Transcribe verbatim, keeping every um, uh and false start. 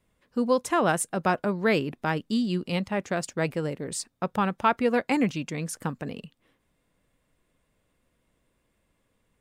who will tell us about a raid by E U antitrust regulators upon a popular energy drinks company.